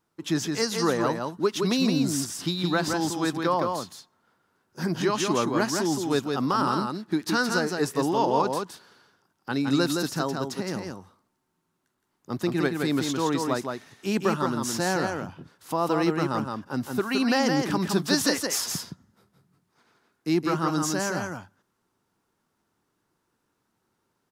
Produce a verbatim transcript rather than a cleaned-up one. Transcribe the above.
which is Israel, which means he wrestles with God. And Joshua wrestles with a man who it turns out is the Lord, and he lives to tell the tale. I'm thinking, I'm thinking about famous stories like, like Abraham, Abraham and Sarah, Sarah Father, Father Abraham, Abraham, and, and three men, men come, come to visit, visit. Abraham, Abraham and Sarah. And Sarah.